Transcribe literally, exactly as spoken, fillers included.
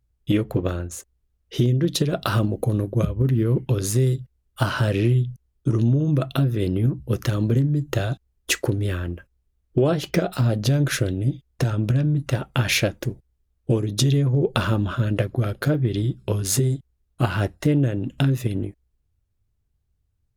y'okubanza hindukira aha mukono gwa buryo oze ahari Lumumba Avenue otambure mita kikumi ana. Wahika aha junction tambura mita ashatu orugireho aha muhanda gwa kabiri oze aha Tenan Avenue.